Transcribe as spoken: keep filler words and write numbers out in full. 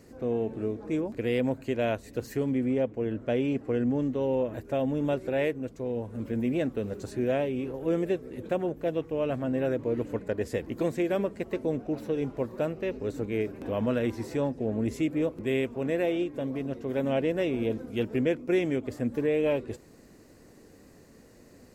productivo. Creemos que la situación vivida por el país, por el mundo, ha estado muy mal traer nuestro emprendimiento en nuestra ciudad y obviamente estamos buscando todas las maneras de poderlo fortalecer. Y consideramos que este concurso es importante, por eso que tomamos la decisión como municipio de poner ahí también nuestro grano de arena y el, y el primer premio que se entrega, que